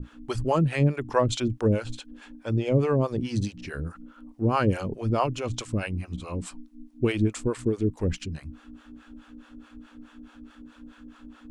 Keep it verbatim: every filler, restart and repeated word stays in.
With one hand across his breast and the other on the easy chair, Raya, without justifying himself, waited for further questioning.